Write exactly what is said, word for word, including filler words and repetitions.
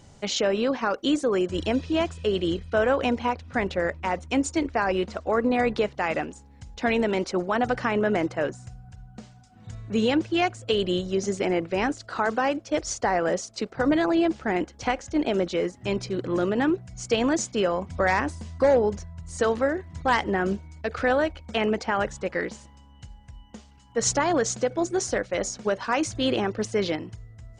to show you how easily the M P X eighty Photo Impact Printer adds instant value to ordinary gift items, turning them into one-of-a-kind mementos. The M P X eighty uses an advanced carbide-tipped stylus to permanently imprint text and images into aluminum, stainless steel, brass, gold, silver, platinum, acrylic, and metallic stickers. The stylus stipples the surface with high speed and precision.